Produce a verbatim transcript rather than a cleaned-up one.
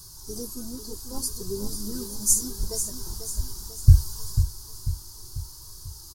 Il évolue au poste de milieu offensif d'attaquant.